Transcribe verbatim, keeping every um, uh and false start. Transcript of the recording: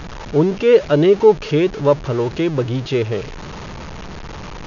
उनके अनेकों खेत व फलों के बगीचे हैं।